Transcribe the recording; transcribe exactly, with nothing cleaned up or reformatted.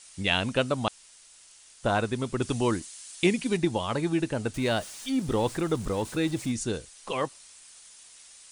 ഞാൻ കണ്ട താരതമ്യപ്പെടുത്തുമ്പോൾ എനിക്ക് വേണ്ടി വാടക വീട് കണ്ടെത്തിയ ഈ ബ്രോക്കറുടെ ബ്രോക്കറേജ് ഫീസ് കുഴപ്പ